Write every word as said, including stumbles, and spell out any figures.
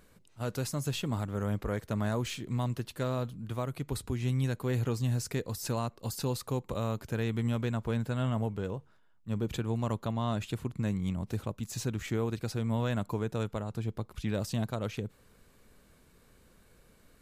Ale to je snad se všema hardwarovými projektama. Já už mám teďka dva roky po zpoždění takový hrozně hezký oscilát, osciloskop, který by měl být napojený ten na mobil. Měl by před dvouma rokama a ještě furt není. No. Ty chlapíci se dušujou, teďka se vymlouvají na covid a vypadá to, že pak přijde asi nějaká další